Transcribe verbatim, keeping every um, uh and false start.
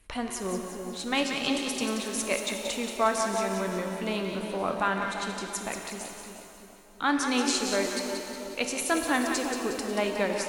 Pencil. She made an interesting little sketch of two frightened young women fleeing before a band of cheated spectres. Underneath she wrote, "It is sometimes difficult to lay ghosts.